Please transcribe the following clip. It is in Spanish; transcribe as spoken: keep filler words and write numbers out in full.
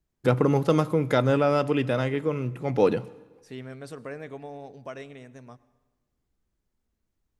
Pero me gusta más con carne de la napolitana que con, con pollo. Sí, me, me sorprende como un par de ingredientes más.